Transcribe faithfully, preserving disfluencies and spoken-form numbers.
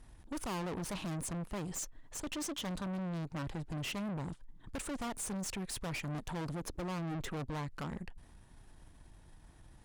Withal it was a handsome face, such as a gentleman need not have been ashamed of, but for that sinister expression that told of its belonging to a blackguard.